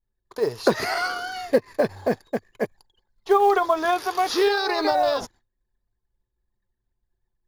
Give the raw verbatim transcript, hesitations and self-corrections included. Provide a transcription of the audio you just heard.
Fish. Shoot him, Elizabeth! Shoot him, Elizabeth!